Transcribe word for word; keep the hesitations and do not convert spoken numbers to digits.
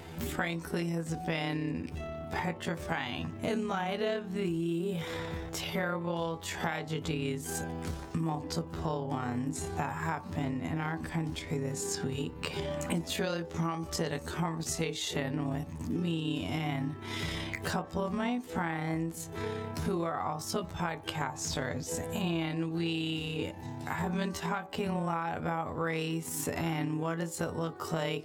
frankly has been petrifying. In light of the terrible tragedies, multiple ones that happened in our country this week, it's really prompted a conversation with me and a couple of my friends who are also podcasters, and we have been talking a lot about race and what does it look like